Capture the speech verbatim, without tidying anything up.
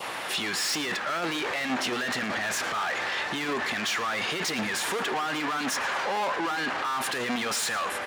If you see it early and you let him pass by, you can try hitting his foot while he runs or run after him yourself.